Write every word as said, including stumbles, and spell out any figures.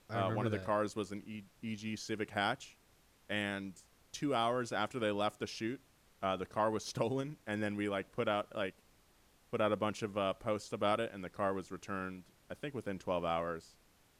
Uh, one of the that. cars was an e- EG Civic hatch, and two hours after they left the shoot, uh, the car was stolen, and then we like put out like put out a bunch of uh, posts about it, and the car was returned, I think, within twelve hours.